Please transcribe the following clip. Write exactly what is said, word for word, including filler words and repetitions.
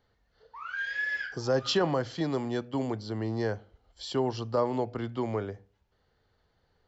зачем афина мне думать за меня все уже давно придумали